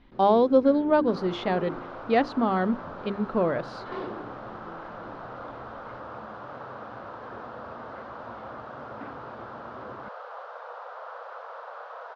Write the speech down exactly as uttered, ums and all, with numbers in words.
All the little Ruggleses shouted, "Yes, marm," in chorus.